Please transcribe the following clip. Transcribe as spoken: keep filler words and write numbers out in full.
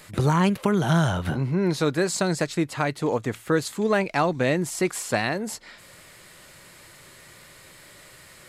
Blind for Love. Mm-hmm. So this song is actually title of their first full-length album, Sixth Sense.